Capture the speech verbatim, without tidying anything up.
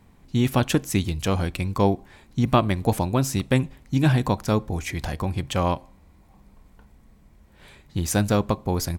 已發出自然災害警告，二百名國防軍士兵已經喺各州部署提供協助。而新州北部城